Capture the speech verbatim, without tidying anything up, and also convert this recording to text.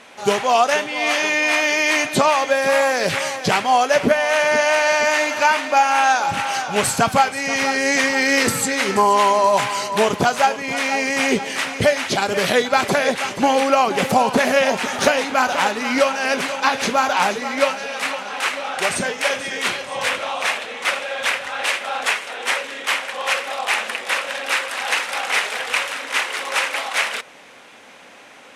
دوباره میتابه جمال پیغمبر، مصطفی سیما مرتضوی پیکر به هیبت مولای فاتح خیبر علیون اکبر علیون یا سیدی